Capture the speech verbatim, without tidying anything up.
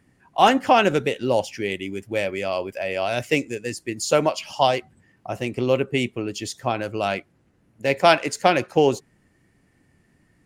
I'm kind of a bit lost, really, with where we are with A I. I think that there's been so much hype. I think a lot of people are just kind of like, they're kind of, it's kind of caused